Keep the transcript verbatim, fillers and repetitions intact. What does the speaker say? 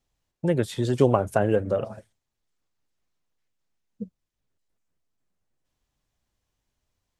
那个其实就蛮烦人的了。